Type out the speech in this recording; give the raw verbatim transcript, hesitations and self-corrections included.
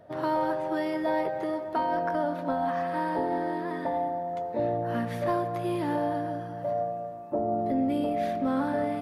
Pathway like the back of my hand, I felt the earth beneath my